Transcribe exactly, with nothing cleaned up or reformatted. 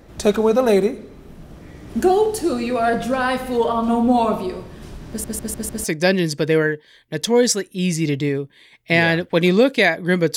Take away the lady. Go to, you are a dry fool, I'll know more of you. Dungeons, but they were notoriously easy to do. And yeah. when you look at Grimba